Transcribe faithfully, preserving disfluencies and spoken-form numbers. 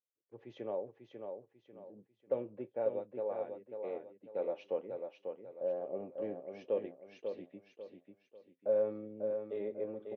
profissional, profissional, profissional, tão dedicado àquela área que é dedicada à história, à história, a um período histórico específico, específico, é, é muito